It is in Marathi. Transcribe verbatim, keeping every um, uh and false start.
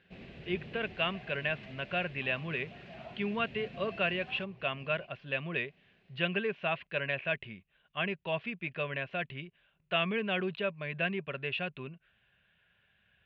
एकतर काम करण्यास नकार दिल्यामुळे किंवा ते अकार्यक्षम कामगार असल्यामुळे जंगले साफ करण्यासाठी आणि कॉफी पिकवण्यासाठी तामिळनाडूच्या मैदानी प्रदेशातून